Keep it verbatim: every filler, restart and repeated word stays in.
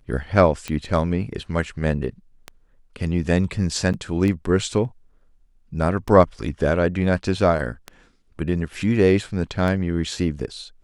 Your health, you tell me, is much mended. Can you then consent to leave Bristol? Not abruptly, that I do not desire, but in a few days from the time you receive this.